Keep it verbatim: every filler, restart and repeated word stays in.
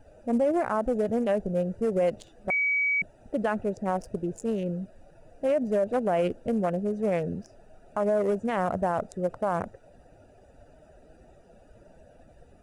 and they were opposite an opening through which the doctor's house could be seen. They observed a light in one of his rooms, although it was now about two o'clock.